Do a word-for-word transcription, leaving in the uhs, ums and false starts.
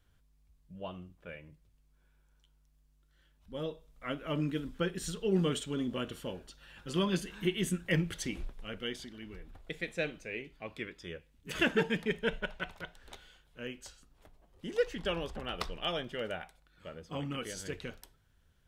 one thing. Well, I, I'm going to... But this is almost winning by default. As long as it isn't empty, I basically win. If it's empty, I'll give it to you. Eight. You literally don't know what's coming out of this one. I'll enjoy that about this one. Oh no, it's a sticker.